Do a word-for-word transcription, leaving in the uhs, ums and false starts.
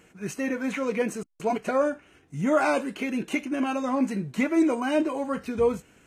the state of Israel against Islamic terror, you're advocating kicking them out of their homes and giving the land over to those